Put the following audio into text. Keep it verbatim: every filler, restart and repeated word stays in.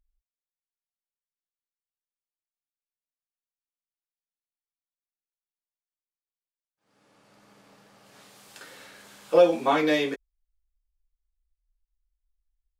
Hello, my name